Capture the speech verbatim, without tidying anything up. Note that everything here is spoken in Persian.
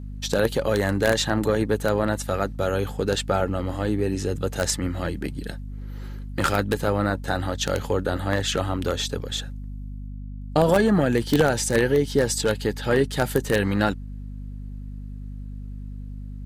مشترک آیندهش هم گاهی بتواند فقط برای خودش برنامه هایی بریزد و تصمیم هایی بگیرد. میخواهد بتواند تنها چای خوردنهایش را هم داشته باشد. آقای مالکی را از طریق یکی از تراکت های کف ترمینال